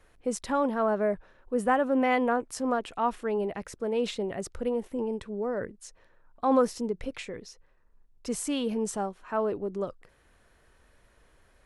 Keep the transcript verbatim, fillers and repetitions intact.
His tone, however, was that of a man not so much offering an explanation as putting a thing into words, almost into pictures, to see himself how it would look.